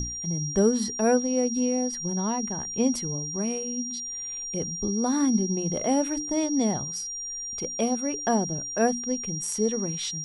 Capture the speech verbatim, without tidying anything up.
And in those earlier years, when I got into a rage, it blinded me to everything else, to every other earthly consideration.